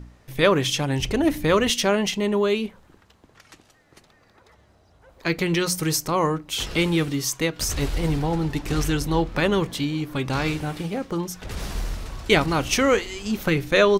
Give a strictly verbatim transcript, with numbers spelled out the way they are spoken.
Fail this challenge. Can I fail this challenge in any way? I can just restart any of these steps at any moment because there's no penalty. If I die, nothing happens. Yeah, I'm not sure if I failed.